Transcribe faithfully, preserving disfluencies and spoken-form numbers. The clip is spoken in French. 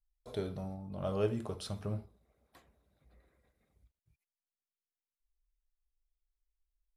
dans, dans la vraie vie, quoi, tout simplement.